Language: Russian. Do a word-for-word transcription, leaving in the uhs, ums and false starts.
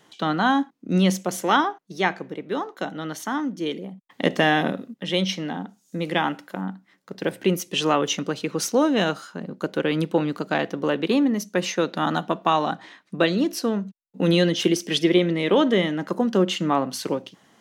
что она не спасла якобы ребенка, но на самом деле это женщина-мигрантка, которая, в принципе, жила в очень плохих условиях, у которой, не помню, какая это была беременность по счету, она попала в больницу, у нее начались преждевременные роды на каком-то очень малом сроке.